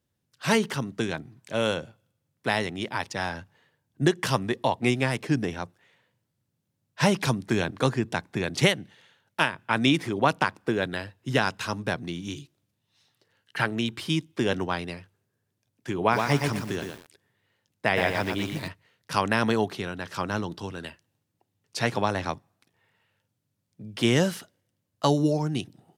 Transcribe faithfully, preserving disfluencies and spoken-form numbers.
ให้คำเตือนเออแปลอย่างนี้อาจจะนึกคำได้ออกง่ายๆขึ้นเลยครับให้คำเตือนก็คือตักเตือนเช่นอ่ะอันนี้ถือว่าตักเตือนนะอย่าทำแบบนี้อีกครั้งนี้พี่เตือนไว้นะถือว่าให้คำเตือนแต่อย่าทำอย่างนี้นะคราวหน้าไม่โอเคแล้วนะคราวหน้าลงโทษแล้วนะใช้คำว่าอะไรครับ give a warning